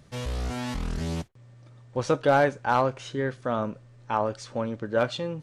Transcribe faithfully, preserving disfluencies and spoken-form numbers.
What's up guys, Alex here from Alex twenty Production.